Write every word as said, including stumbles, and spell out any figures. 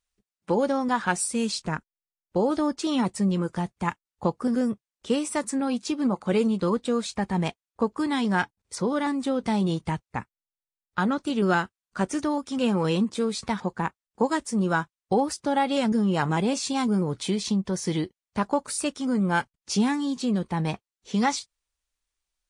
暴動が発生した。暴動鎮圧に向かった国軍、警察の一部もこれに同調したため、国内が騒乱状態に至った。アノティルは活動期限を延長したほか、ごがつにはオーストラリア軍やマレーシア軍を中心とする多国籍軍が治安維持のため、東